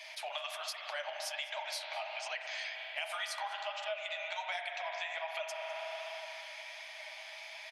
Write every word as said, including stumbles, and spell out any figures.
It's one of the first things Brad Holmes said he noticed about him. It's like, after he scored a touchdown, he didn't go back and talk to the offensive